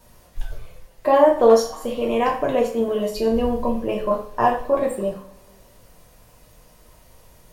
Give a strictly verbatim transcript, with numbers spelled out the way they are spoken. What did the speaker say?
Cada tos se genera por la estimulación de un complejo arco reflejo.